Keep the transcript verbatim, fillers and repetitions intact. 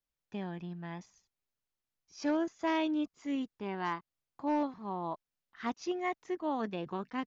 ております。詳細については、広報はちがつ号でご確